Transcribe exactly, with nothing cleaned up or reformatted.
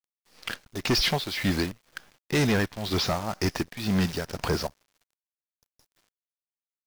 Les questions se suivaient, et les réponses de Sarah étaient plus immédiates à présent.